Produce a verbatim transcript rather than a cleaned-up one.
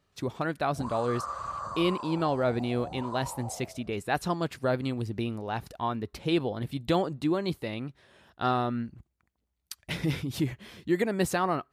to one hundred thousand dollars in email revenue in less than sixty days. That's how much revenue was being left on the table. And if you don't do anything, um, you're going to miss out on